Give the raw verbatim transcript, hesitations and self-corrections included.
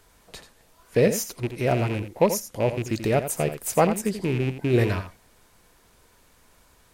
West und Erlangen Ost brauchen Sie derzeit zwanzig Minuten länger.